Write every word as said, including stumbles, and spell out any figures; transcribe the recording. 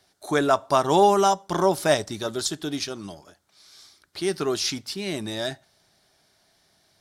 quella parola profetica, al versetto diciannove. Pietro ci tiene